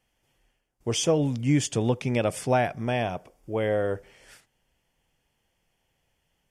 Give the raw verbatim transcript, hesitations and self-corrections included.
We're so used to looking at a flat map where